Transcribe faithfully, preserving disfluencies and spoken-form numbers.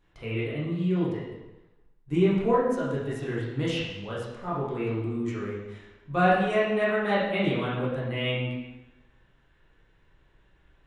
and yielded. The importance of the visitor's mission was probably illusory, but he had never met anyone with the name